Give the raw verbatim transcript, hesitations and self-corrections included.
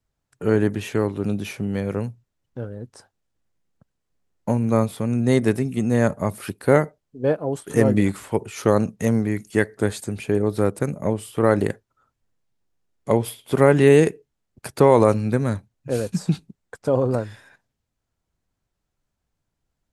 Öyle bir şey olduğunu düşünmüyorum. Evet. Ondan sonra ne dedin? Güney Afrika Ve en Avustralya. büyük fo- şu an en büyük yaklaştığım şey o zaten Avustralya. Avustralya'ya kıta olan değil mi? Evet. Kıta olan.